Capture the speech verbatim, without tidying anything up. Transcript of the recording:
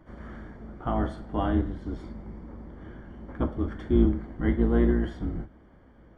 power supply. This is a couple of tube regulators and